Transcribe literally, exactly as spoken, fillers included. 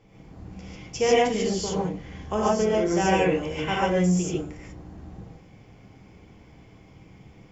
第二就是送 Oscar Rosario and Harlan Singh。